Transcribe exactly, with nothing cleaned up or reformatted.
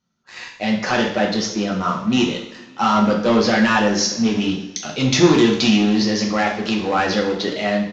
and cut it by just the amount needed. Um, but those are not as maybe uh, intuitive to use as a graphic equalizer, which and